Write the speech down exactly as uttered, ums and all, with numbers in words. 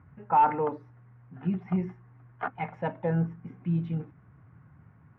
Carlos gives his acceptance speech in